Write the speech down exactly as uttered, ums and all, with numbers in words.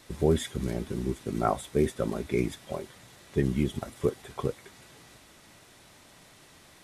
The voice command to move the mouse based on my gaze point, then use my foot to click.